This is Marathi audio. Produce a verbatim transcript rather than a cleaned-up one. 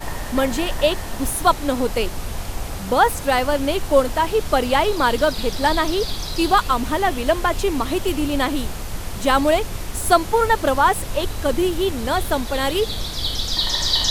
म्हणजे एक दुःस्वप्न होते. बस ड्रायव्हरने कोणताही पर्यायी मार्ग घेतला नाही किंवा आम्हाला विलंबाची माहिती दिली नाही, ज्यामुळे संपूर्ण प्रवास एक कधीही न संपणारी